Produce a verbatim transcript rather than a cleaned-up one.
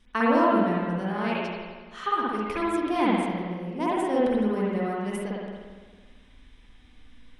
I will remember the night. Hark, it comes again, said Emily. Let us open the window and listen.